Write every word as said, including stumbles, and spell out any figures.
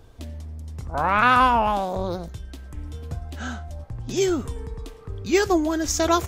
You! You're the one that set off